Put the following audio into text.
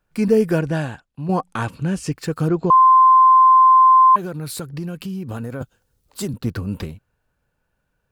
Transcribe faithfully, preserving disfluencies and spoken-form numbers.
किँदै गर्दा म आफ्ना शिक्षकहरूको गर्न सक्दिनँ कि भनेर चिन्तित हुन्थेँ।